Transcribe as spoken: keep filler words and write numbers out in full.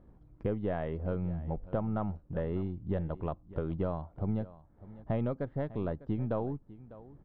kéo dài hơn một trăm năm để giành độc lập tự do, thống nhất. Hay nói cách khác là chiến đấu